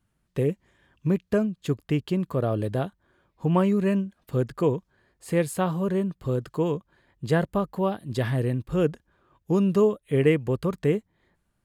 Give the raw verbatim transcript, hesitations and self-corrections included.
ᱛᱮ ᱢᱤᱫᱴᱟᱝ ᱪᱩᱠᱛᱤ ᱠᱤᱱ ᱠᱚᱨᱟᱣ ᱞᱮᱫᱟ ᱾ ᱦᱩᱢᱟᱭᱩᱱ ᱨᱮᱱ ᱯᱷᱟᱹᱫᱽ ᱠᱚ ᱥᱮᱨᱥᱟᱦᱚ ᱨᱮᱱ ᱯᱷᱟᱹᱫᱽ ᱠᱚ ᱡᱟᱨᱯᱟ ᱠᱚᱣᱟ, ᱡᱟᱦᱟᱭ ᱨᱮᱱ ᱯᱷᱟᱹᱫᱽ ᱩᱱᱫᱚ ᱮᱲᱮ ᱵᱚᱛᱚᱨ ᱛᱮ